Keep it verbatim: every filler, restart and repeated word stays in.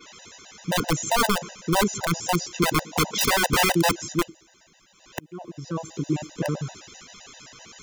But the Sabbath was associated with October next week. I don't resolve to make the